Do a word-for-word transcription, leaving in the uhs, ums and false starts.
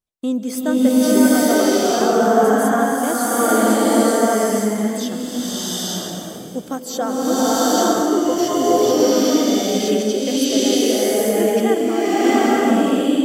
Hindiston Birleşmiş Adalarında Sasanilər sülaləsinin padşahı. Bu padşahın çoxlu qoşun qoşulu, keşikçi dəstələri, ülkər naili